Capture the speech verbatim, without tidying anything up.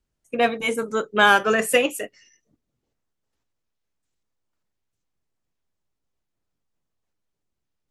Gravidez ado- na adolescência.